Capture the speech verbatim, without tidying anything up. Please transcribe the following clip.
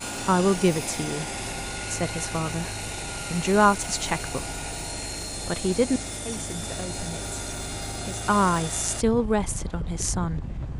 "I will give it to you," said his father, and drew out his checkbook. But he didn't hasten to open it. His eyes still rested on his son,